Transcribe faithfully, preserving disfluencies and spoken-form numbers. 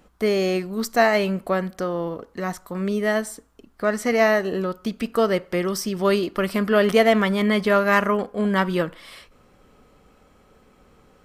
te gusta en cuanto a las comidas? ¿Cuál sería lo típico de Perú si voy, por ejemplo, el día de mañana yo agarro un avión?